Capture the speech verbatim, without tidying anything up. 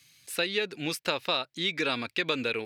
ಸೈಯದ್ ಮುಸ್ತಫಾ ಈ ಗ್ರಾಮಕ್ಕೆ ಬಂದರು.